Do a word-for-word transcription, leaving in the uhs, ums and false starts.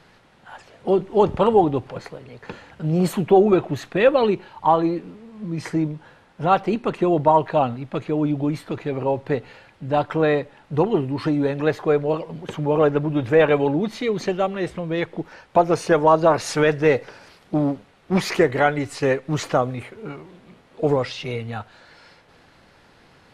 Od, od prvog do poslednjeg. Nisu to uvek uspevali, ali, mislim, znate, ipak je ovo Balkan, ipak je ovo jugoistok Evrope. Dakle, dobro, duše i u Engleskoj su morale da budu dve revolucije u sedamnaestom veku, pa da se vladar svede u uske granice ustavnih ovlašćenja.